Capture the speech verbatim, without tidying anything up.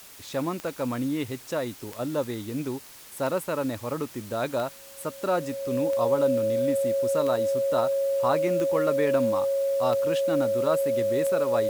ಶಮಂತಕ ಮಣಿಯೇ ಹೆಚ್ಚಾಯಿತು ಅಲ್ಲವೇ ಎಂದು ಸರಸರನೆ ಹೊರಡುತ್ತಿದ್ದಾಗ ಸತ್ರಾಜಿತ್ತುನು ಅವಳನ್ನು ನಿಲ್ಲಿಸಿ ಪುಸಲಾಯಿಸುತ್ತಾ ಹಾಗೆಂದುಕೊಳ್ಳಬೇಡಮ್ಮ, ಆ ಕೃಷ್ಣನ ದುರಾಸೆಗೆ ಬೇಸರವಾಯಿತು.